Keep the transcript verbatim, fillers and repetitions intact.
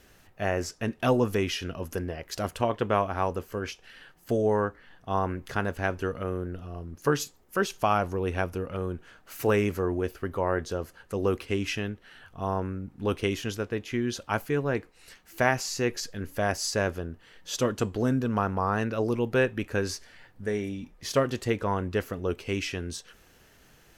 as an elevation of the next. I've talked about how the first four um, kind of have their own, um, first first five really have their own flavor with regards of the location, um, locations that they choose. I feel like Fast Six and Fast Seven start to blend in my mind a little bit because they start to take on different locations